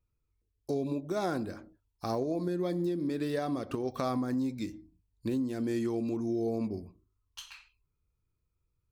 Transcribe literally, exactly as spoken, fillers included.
Omuganda awoomerwa nnyo emmere y'amatooke amanyige n'ennyama ey'omu luwombo.